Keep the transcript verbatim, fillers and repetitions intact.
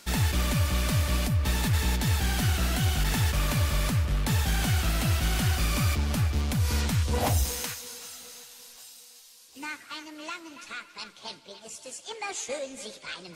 Nach einem langen Tag beim Camping ist es immer schön, sich bei einem